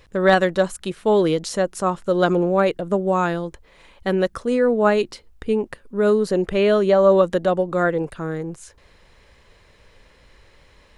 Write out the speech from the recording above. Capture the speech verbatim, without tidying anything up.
The rather dusky foliage sets off the lemon white of the wild, and the clear white, pink, rose, and pale yellow of the double garden kinds.